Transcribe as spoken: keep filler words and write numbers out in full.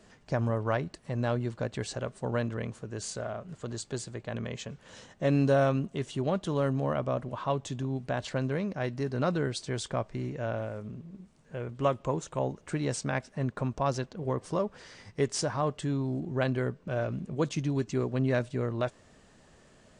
camera right, and now you've got your setup for rendering for this uh, for this specific animation. And um, if you want to learn more about how to do batch rendering, I did another stereoscopy um, uh, blog post called three D S Max and Composite Workflow. It's uh, how to render um, what you do with your when you have your left